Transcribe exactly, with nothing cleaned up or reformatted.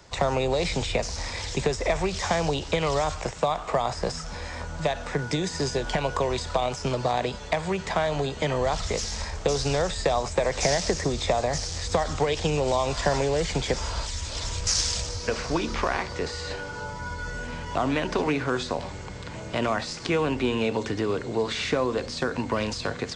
term relationship, because every time we interrupt the thought process that produces a chemical response in the body, every time we interrupt it, those nerve cells that are connected to each other start breaking the long-term relationship. If we practice our mental rehearsal and our skill in being able to do it, will show that certain brain circuits